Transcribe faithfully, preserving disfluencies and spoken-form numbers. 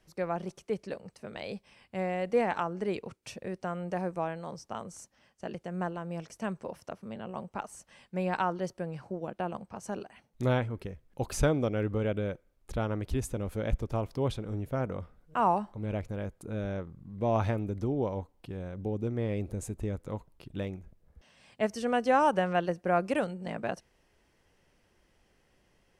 Det ska vara riktigt lugnt för mig. Eh, det har jag aldrig gjort. Utan det har varit någonstans så här, lite mellanmjölkstempo ofta på mina långpass. Men jag har aldrig sprungit hårda långpass heller. Nej, okej. Okay. Och sen då när du började träna med Christian för ett och ett halvt år sedan ungefär då? Ja. Om jag räknar rätt. Eh, vad hände då? Och eh, både med intensitet och längd? Eftersom att jag hade en väldigt bra grund när jag började